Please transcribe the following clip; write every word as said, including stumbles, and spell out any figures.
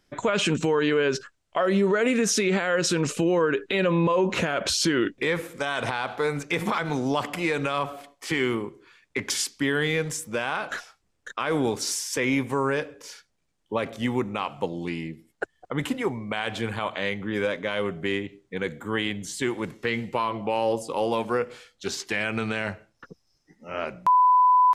question for you is, are you ready to see Harrison Ford in a mocap suit? If that happens, if I'm lucky enough to experience that, I will savor it like you would not believe. I mean, can you imagine how angry that guy would be in a green suit with ping pong balls all over it, just standing there? Uh,